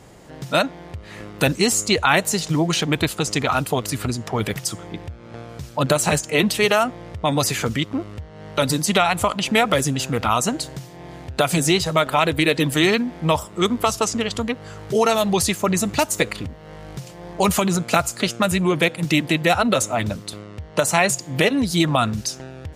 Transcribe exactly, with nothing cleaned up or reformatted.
ne? Dann ist die einzig logische mittelfristige Antwort, sie von diesem Pol wegzukriegen. Und das heißt entweder, man muss sich verbieten, dann sind sie da einfach nicht mehr, weil sie nicht mehr da sind. Dafür sehe ich aber gerade weder den Willen noch irgendwas, was in die Richtung geht. Oder man muss sie von diesem Platz wegkriegen. Und von diesem Platz kriegt man sie nur weg, indem den der anders einnimmt. Das heißt, wenn jemand